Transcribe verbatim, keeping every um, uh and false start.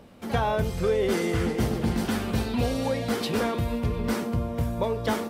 การทวีมวยชนำบองจับ